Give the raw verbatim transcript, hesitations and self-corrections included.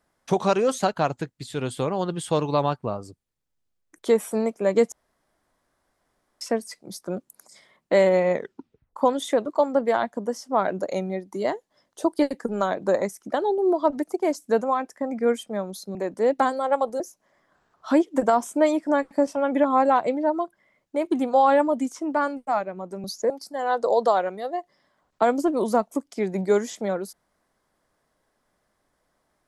çok arıyorsak artık bir süre sonra onu bir sorgulamak lazım. Kesinlikle. Geç dışarı çıkmıştım. Ee, konuşuyorduk. Onun da bir arkadaşı vardı, Emir diye. Çok yakınlardı eskiden. Onun muhabbeti geçti. Dedim artık hani görüşmüyor musun dedi. Ben aramadım. Hayır dedi. Aslında en yakın arkadaşlarımdan biri hala Emir ama ne bileyim o aramadığı için ben de aramadım. Senin için herhalde o da aramıyor ve aramıza bir uzaklık girdi. Görüşmüyoruz.